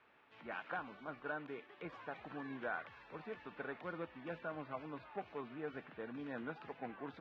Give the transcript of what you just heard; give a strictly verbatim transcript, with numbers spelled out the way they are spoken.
y hagamos más grande esta comunidad. Por cierto, te recuerdo que ya estamos a unos pocos días de que termine nuestro concurso